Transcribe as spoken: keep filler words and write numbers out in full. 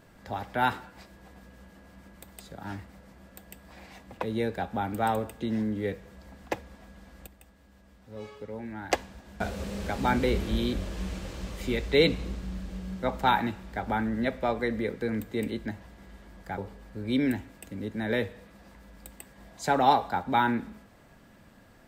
thoát ra. Bây giờ các bạn vào trình duyệt Google Chrome này, các bạn để ý phía trên góc phải này, các bạn nhấp vào cái biểu tượng tiền x này, các ghim này, tiền x này lên. Sau đó các bạn